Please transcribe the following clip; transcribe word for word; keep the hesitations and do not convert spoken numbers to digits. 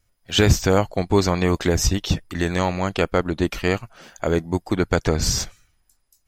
Gester compose en néoclassique, il est néanmoins capable d'écrire avec beaucoup de pathos.